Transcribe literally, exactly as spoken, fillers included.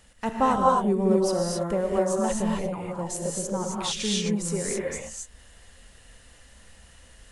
At bottom, you will observe there was nothing in all this that was not extremely serious.